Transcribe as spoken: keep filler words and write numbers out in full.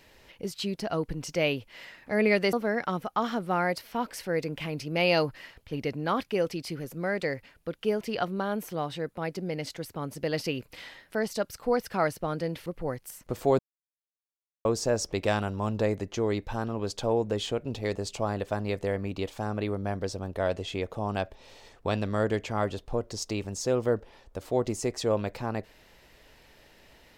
is due to open today. Earlier this Silver of Ahavard, Foxford in County Mayo pleaded not guilty to his murder but guilty of manslaughter by diminished responsibility. First Up's courts correspondent reports. Before the process began on Monday, the jury panel was told they shouldn't hear this trial if any of their immediate family were members of An Garda Síochána. When the murder charge is put to Stephen Silver, the forty-six-year-old mechanic